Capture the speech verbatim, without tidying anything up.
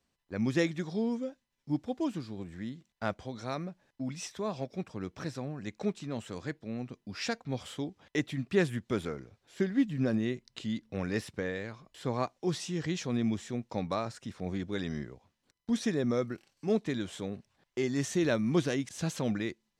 La Mosaïque du Groove vous propose aujourd'hui un programme où l'histoire rencontre le présent, les continents se répondent, où chaque morceau est une pièce du puzzle. Celui d'une année qui, on l'espère, sera aussi riche en émotions qu'en basses qui font vibrer les murs. Poussez les meubles, montez le son et laissez la mosaïque s'assembler